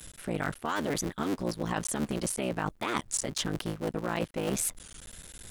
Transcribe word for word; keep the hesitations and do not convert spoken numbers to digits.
Afraid our fathers and uncles will have something to say about that, said Chunky with a wry face.